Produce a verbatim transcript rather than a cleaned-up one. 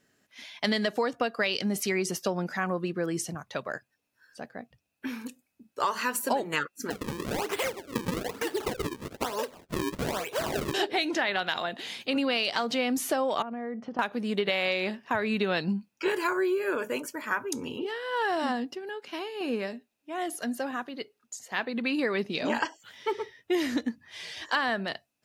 And then the fourth book, right, in the series, The Stolen Crown, will be released in October. Is that correct? I'll have some oh. announcements. Hang tight on that one. Anyway, L J, I'm so honored to talk with you today. How are you doing? Good. How are you? Thanks for having me. Yeah, doing okay. Yes, I'm so happy to happy to be here with you. Yeah. um.